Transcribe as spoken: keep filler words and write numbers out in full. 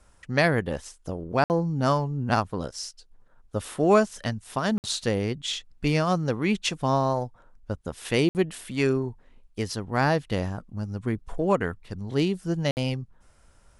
Meredith, the well-known novelist. The fourth and final stage, beyond the reach of all but the favored few, is arrived at when the reporter can leave the name